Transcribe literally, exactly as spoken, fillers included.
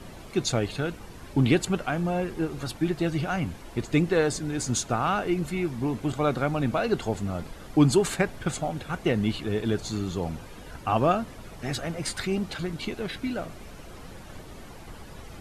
gezeigt hat. Und jetzt mit einmal, äh, was bildet der sich ein? Jetzt denkt er, er ist, ist ein Star irgendwie, bloß weil er dreimal den Ball getroffen hat. Und so fett performt hat der nicht äh, letzte Saison. Aber er ist ein extrem talentierter Spieler.